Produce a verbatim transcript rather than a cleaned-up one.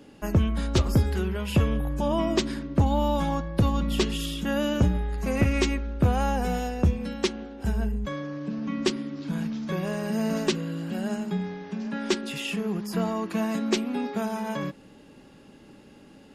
放肆的让生活剥夺，只剩黑白。My bad， 其实我早该明白。